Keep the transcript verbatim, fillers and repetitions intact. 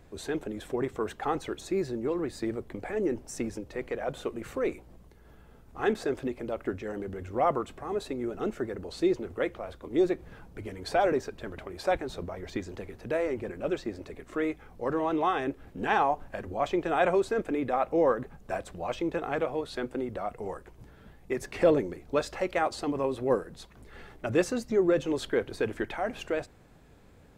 With Symphony's forty-first concert season, you'll receive a companion season ticket absolutely free. I'm Symphony conductor Jeremy Briggs Roberts, promising you an unforgettable season of great classical music beginning Saturday, September twenty-second. So buy your season ticket today and get another season ticket free. Order online now at Washington Idaho Symphony dot org. That's Washington Idaho Symphony dot org. It's killing me. Let's take out some of those words. Now, this is the original script. It said, if you're tired of stress,